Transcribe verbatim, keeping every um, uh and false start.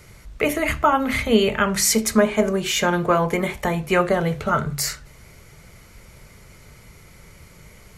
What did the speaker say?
Beth yw'ch barn chi am sut mae heddweision yn gweld unedau diogelu plant?